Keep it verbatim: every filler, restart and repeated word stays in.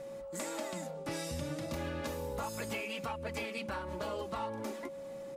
Bop-a-diddy, bop-a-diddy, bumbo bop.